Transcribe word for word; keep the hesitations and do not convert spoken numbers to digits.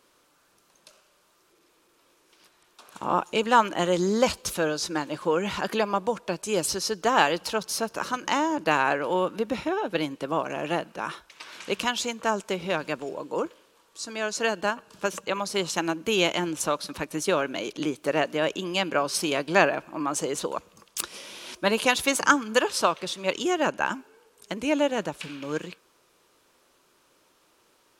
Ja, ibland är det lätt för oss människor att glömma bort att Jesus är där, trots att han är där, och vi behöver inte vara rädda. Det kanske inte alltid är höga vågor som gör oss rädda. Fast jag måste erkänna att det är en sak som faktiskt gör mig lite rädd. Jag är ingen bra seglare, om man säger så. Men det kanske finns andra saker som gör er rädda. En del är rädda för mörker.